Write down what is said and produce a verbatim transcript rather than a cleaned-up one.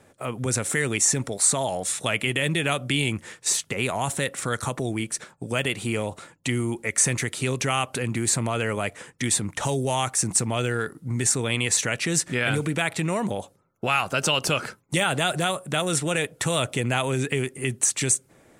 uh, was a fairly simple solve. Like it ended up being stay off it for a couple of weeks, let it heal, do eccentric heel drops and do some other like do some toe walks and some other miscellaneous stretches. Yeah. And you'll be back to normal. Wow. That's all it took. Yeah. That, that, that was what it took. And that was, it, it's just,